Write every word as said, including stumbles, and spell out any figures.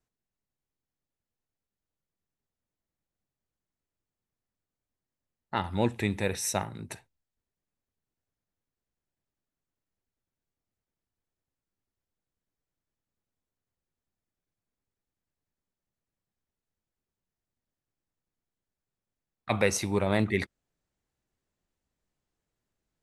Ah, molto interessante. Vabbè, sicuramente il